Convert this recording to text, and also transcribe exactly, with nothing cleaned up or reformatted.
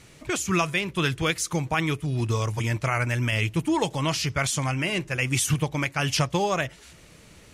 Proprio sull'avvento del tuo ex compagno Tudor voglio entrare nel merito. Tu lo conosci personalmente, l'hai vissuto come calciatore.